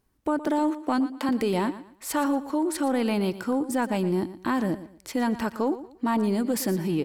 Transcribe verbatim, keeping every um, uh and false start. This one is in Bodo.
पत्राव पन्त थान्दैआ शाहुखौ सावरायलायनायखौ जागायनो आरो थिरांथाखौ मानिनो बोसोन होयो।